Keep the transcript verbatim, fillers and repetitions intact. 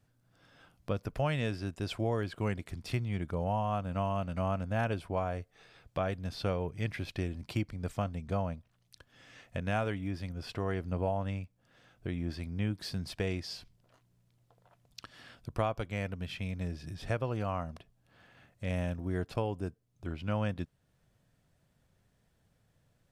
But the point is that this war is going to continue to go on and on and on, and that is why Biden is so interested in keeping the funding going. And now they're using the story of Navalny. They're using nukes in space. The propaganda machine is, is heavily armed, and we are told that there's no end to